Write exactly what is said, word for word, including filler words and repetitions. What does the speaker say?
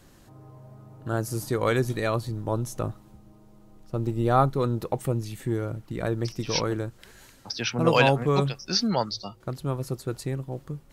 Na, also die Eule sieht eher aus wie ein Monster. Das haben die gejagt und opfern sie für die allmächtige Eule. Hast du dir schon mal eine Eule angeguckt? Das ist ein Monster. Kannst du mir was dazu erzählen, Raupe?